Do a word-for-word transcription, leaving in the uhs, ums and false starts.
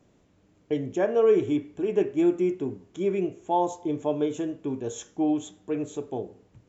in January he pleaded guilty to giving false information to the school's principal